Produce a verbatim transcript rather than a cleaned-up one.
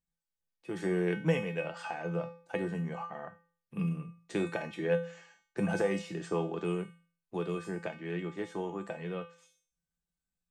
就是妹妹的孩子，她就是女孩儿。嗯，这个感觉跟她在一起的时候，我都我都是感觉有些时候会感觉到